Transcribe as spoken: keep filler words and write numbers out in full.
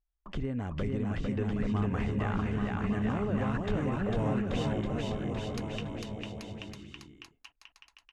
Kire namba igĩrĩ macindano-inĩ ma mahenya na nawe wakĩra kwa